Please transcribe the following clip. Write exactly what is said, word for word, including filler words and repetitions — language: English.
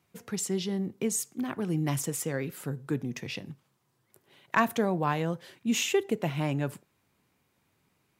precision is not really necessary for good nutrition. After a while, you should get the hang of